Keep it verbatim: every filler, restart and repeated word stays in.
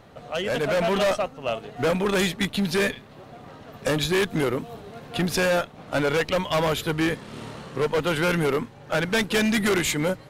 Yani ben burada sattılar diyor. Ben burada hiçbir kimse endişe etmiyorum. Kimseye hani reklam amaçlı bir röportaj vermiyorum. Hani ben kendi görüşümü